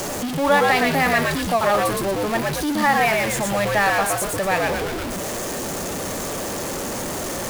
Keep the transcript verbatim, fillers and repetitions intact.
পুরো টাইমটা আমার কি করা উচিত বলতো, মানে কিভাবে এত সময়টা পাস করতে পারবো?